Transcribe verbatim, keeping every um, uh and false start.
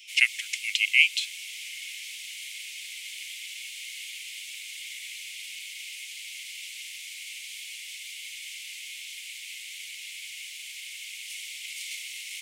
Chapter twenty-eight.